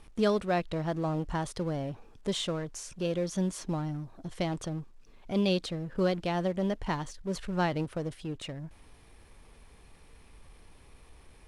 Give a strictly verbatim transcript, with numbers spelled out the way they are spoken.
The old rector had long passed away, the shorts, gaiters, and smile, a phantom, and nature, who had gathered in the past, was providing for the future.